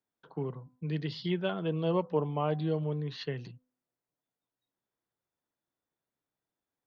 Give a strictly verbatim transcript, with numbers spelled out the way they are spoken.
Oscuro, dirigida de nuevo por Mario Monicelli.